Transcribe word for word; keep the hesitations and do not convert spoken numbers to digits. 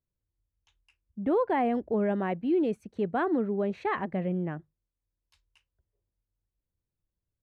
Dogayen ƙorama biyu ne suke ba mu ruwan sha a garin nan.